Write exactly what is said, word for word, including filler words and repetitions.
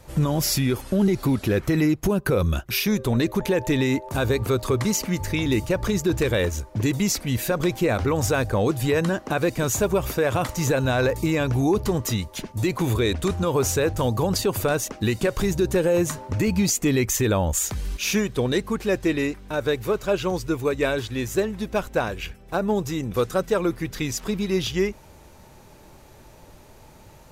Maintenant sur on écoute la télé point com. Chut, on écoute la télé avec votre biscuiterie Les Caprices de Thérèse. Des biscuits fabriqués à Blanzac en Haute-Vienne avec un savoir-faire artisanal et un goût authentique. Découvrez toutes nos recettes en grande surface. Les Caprices de Thérèse, dégustez l'excellence. Chut, on écoute la télé avec votre agence de voyage Les Ailes du Partage. Amandine, votre interlocutrice privilégiée,